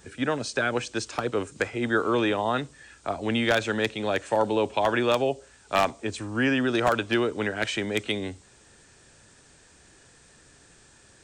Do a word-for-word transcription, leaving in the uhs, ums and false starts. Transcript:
If you don't establish this type of behavior early on, uh, when you guys are making like far below poverty level, um, it's really, really hard to do it when you're actually making